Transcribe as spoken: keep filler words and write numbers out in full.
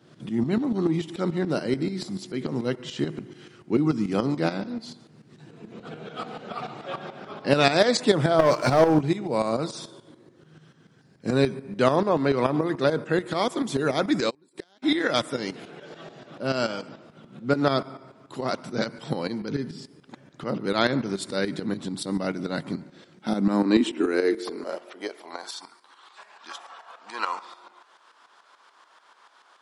Do you remember when we used to come here in the eighties and speak on the lectureship, and we were the young guys? And I asked him how, how old he was, and it dawned on me, well, I'm really glad Perry Cotham's here. I'd be the oldest guy here, I think. Uh, but not quite to that point, but it's quite a bit. I am to the stage. I mentioned somebody that I can hide my own Easter eggs and my forgetfulness and just, you know,